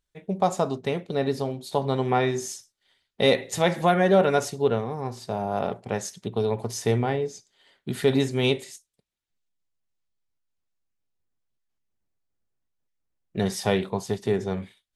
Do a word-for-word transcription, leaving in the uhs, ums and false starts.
Com o passar do tempo, né, eles vão se tornando mais. É, você vai, vai melhorando a segurança para esse tipo de coisa não acontecer, mas infelizmente. Não, isso aí, com certeza.